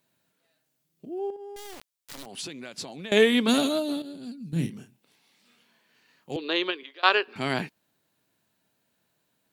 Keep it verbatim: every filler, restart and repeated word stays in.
Ooh, come on, sing that song. Naaman, Naaman. Oh, Naaman, you got it? All right.